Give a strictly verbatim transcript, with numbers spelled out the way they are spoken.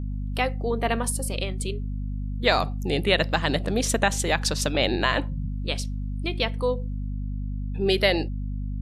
Käy kuuntelemassa se ensin. Joo, niin tiedät vähän, että missä tässä jaksossa mennään. Jes, nyt jatkuu. Miten